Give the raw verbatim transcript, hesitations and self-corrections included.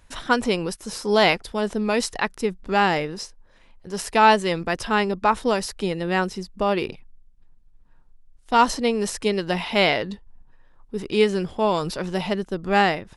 hunting was to select one of the most active braves and disguise him by tying a buffalo skin around his body, fastening the skin of the head with ears and horns over the head of the brave.